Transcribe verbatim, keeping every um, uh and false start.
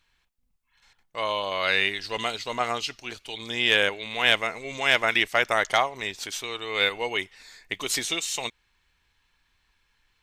Ah, hey, je vais m'a- je vais m'arranger pour y retourner euh, au moins avant au moins avant les fêtes encore, mais c'est ça là. Euh, ouais, ouais. Écoute, c'est sûr, si son